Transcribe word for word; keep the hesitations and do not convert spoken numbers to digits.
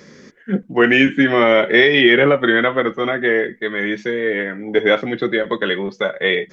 Buenísima. Ey, eres la primera persona que, que me dice desde hace mucho tiempo que le gusta. Eh,